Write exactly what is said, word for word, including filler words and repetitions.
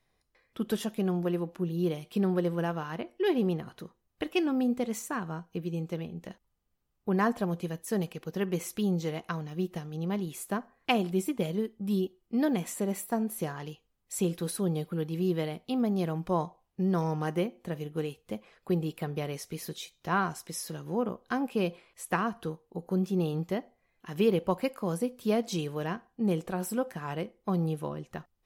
Tutto ciò che non volevo pulire, che non volevo lavare, l'ho eliminato, perché non mi interessava, evidentemente. Un'altra motivazione che potrebbe spingere a una vita minimalista è il desiderio di non essere stanziali. Se il tuo sogno è quello di vivere in maniera un po' nomade, tra virgolette, quindi cambiare spesso città, spesso lavoro, anche stato o continente, avere poche cose ti agevola nel traslocare ogni volta.